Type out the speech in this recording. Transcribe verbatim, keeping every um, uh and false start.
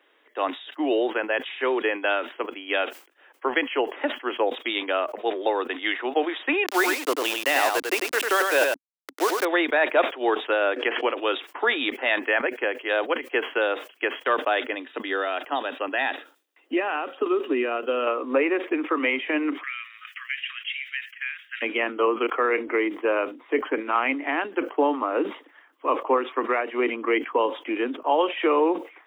on schools, and that showed in uh, some of the uh, provincial test results being uh, a little lower than usual. But we've seen recently now that things are starting to work their way back up towards, uh, guess what it was pre-pandemic. Uh, what did guess uh, guess start by getting some of your uh, comments on that? Yeah, absolutely. Uh, the latest information from the provincial achievement test, and again, those occur in grades uh, six and nine, and diplomas, of course, for graduating grade twelve students, all show